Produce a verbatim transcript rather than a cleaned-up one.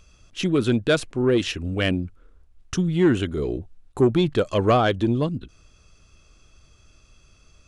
She was in desperation when, two years ago, Kobita arrived in London.